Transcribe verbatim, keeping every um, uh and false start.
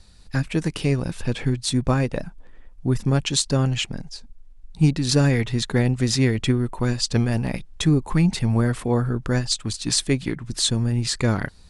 After the Caliph had heard Zubaydah, with much astonishment, he desired his Grand Vizier to request Amenait to acquaint him wherefore her breast was disfigured with so many scars.